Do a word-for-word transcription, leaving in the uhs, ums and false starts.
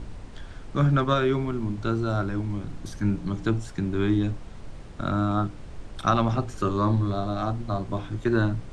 رحنا بقى يوم المنتزه على يوم اسكن... مكتبة اسكندرية، آه، على محطة الرمل، على قعدنا على البحر كده يعني.